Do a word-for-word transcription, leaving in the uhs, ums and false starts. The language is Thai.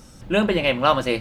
เรื่องเป็นยังไงมึงเล่ามาสิ